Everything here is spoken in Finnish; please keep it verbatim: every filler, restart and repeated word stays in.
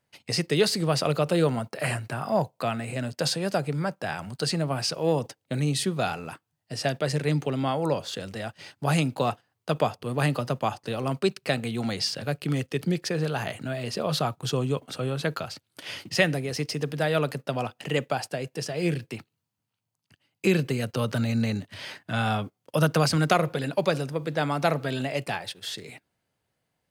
Ja sitten jossakin vaiheessa alkaa tajuamaan, että eihän tämä olekaan niin hieno. Tässä on jotakin mätää, mutta siinä vaiheessa oot jo niin syvällä, että sä et pääse rimpuilemaan ulos sieltä ja vahinkoa tapahtuu ja vahinkoa tapahtuu ja ollaan pitkäänkin jumissa ja kaikki miettii, että miksei se lähde. No ei se osaa, kun se on jo, se on jo sekas. Ja sen takia sitten siitä pitää jollakin tavalla repästä itsensä irti. Irti ja tuota niin, niin äh, otettava semmoinen tarpeellinen, opeteltava pitämään tarpeellinen etäisyys siihen.